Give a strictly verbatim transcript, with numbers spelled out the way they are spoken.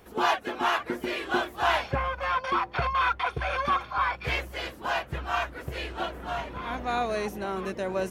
What democracy looks like. Show them what democracy looks like. This is what democracy looks like. I've always known that there was